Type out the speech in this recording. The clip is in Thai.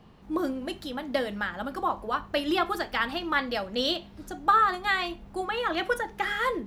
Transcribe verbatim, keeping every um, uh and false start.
มึงเมื่อกี้มันเดินมาแล้วมันก็บอกกูว่าไปเรียกผู้จัดการให้มันเดี๋ยวนี้จะบ้าหรือไงกูไม่อยากเรียกผู้จัดการ